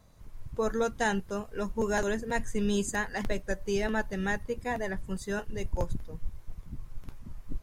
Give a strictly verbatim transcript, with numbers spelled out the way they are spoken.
Por lo tanto, los jugadores maximizan la expectativa matemática de la función de costo.